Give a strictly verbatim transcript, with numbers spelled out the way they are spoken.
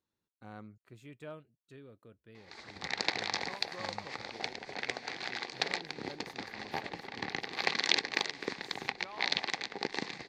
Um, because you don't do a good beard. You can't grow a proper beard. It might be intentional from my face.